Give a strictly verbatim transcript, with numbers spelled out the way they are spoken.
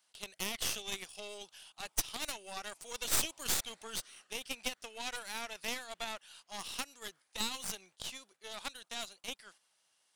can actually hold a ton of water. For the super scoopers, they can get the water out of there about one hundred thousand acre